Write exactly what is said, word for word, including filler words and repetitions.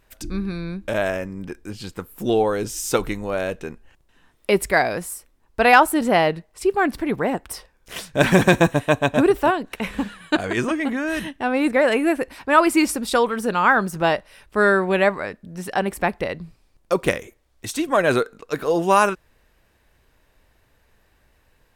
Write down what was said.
mm-hmm. and it's just the floor is soaking wet, and it's gross. But I also said Steve Martin's pretty ripped. Who would have thunk? I mean, he's looking good. I mean, he's great. Like, he's, I mean, I always see some shoulders and arms, but for whatever, just unexpected. Okay, Steve Martin has a, like a lot of